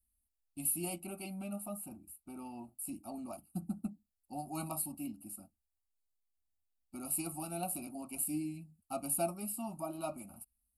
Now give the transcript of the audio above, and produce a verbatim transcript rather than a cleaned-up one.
Y sí, hay, creo que hay menos fanservice, pero sí, aún lo hay. O, o es más sutil, quizás. Pero sí es buena la serie, como que sí, a pesar de eso, vale la pena.